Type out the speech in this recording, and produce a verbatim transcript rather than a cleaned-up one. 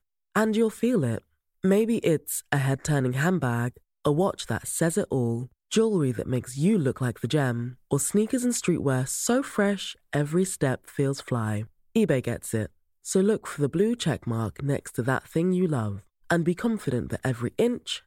And you'll feel it. Maybe it's a head-turning handbag, a watch that says it all, jewelry that makes you look like the gem, or sneakers and streetwear so fresh every step feels fly. eBay gets it. So look for the blue check mark next to that thing you love and be confident that every inch,